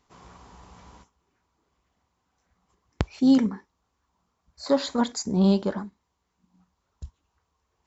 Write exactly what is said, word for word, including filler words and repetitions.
фильмы со шварценеггером